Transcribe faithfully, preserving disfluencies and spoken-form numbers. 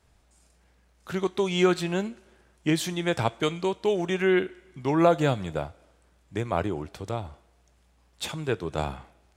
그리고 또 이어지는 예수님의 답변도 또 우리를 놀라게 합니다. 내 말이 옳도다, 참되도다.